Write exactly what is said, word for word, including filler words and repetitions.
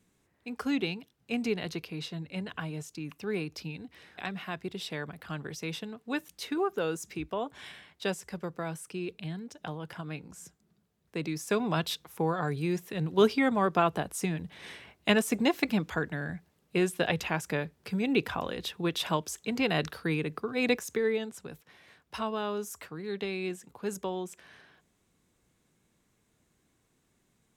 including Indian education in I S D three eighteen. I'm happy to share my conversation with two of those people, Jessica Bobrowski and Ella Cummings. They do so much for our youth, and we'll hear more about that soon. And a significant partner is the Itasca Community College, which helps Indian Ed create a great experience with powwows, career days, and quiz bowls.